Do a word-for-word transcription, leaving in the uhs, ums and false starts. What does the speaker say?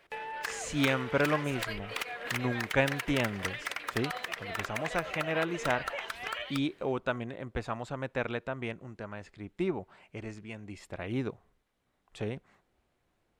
siempre lo mismo, nunca entiendes, ¿sí? Cuando empezamos a generalizar y o también empezamos a meterle también un tema descriptivo, eres bien distraído, ¿sí?